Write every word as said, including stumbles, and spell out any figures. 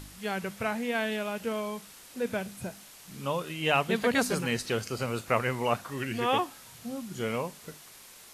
do Prahy a jela do Liberce. No, já bych taky se znejistil, jestli jsem ve správném vlaku. Když no. Jako, dobře, no. Tak